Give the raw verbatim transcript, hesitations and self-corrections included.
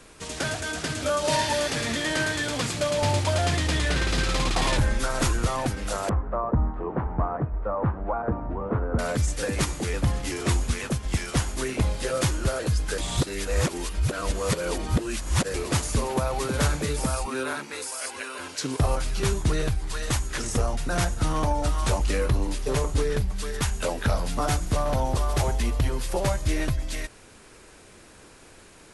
To argue with, cause I'm not home. Don't care who you're with, don't call my phone. Or did you forget?